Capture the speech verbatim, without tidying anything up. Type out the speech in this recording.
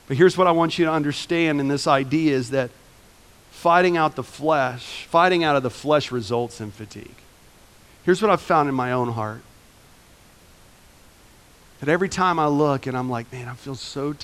But here's what I want you to understand in this idea is that fighting out the flesh, fighting out of the flesh results in fatigue. Here's what I've found in my own heart. That every time I look and I'm like, man, I feel so